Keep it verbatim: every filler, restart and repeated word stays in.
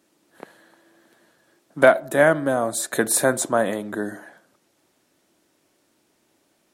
That damn mouse could sense my anger.